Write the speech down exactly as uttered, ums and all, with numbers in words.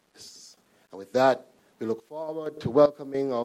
And with that, we look forward to welcoming our